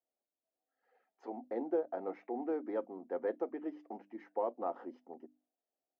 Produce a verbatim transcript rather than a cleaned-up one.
Zum Ende einer Stunde werden der Wetterbericht und die Sportnachrichten gesendet.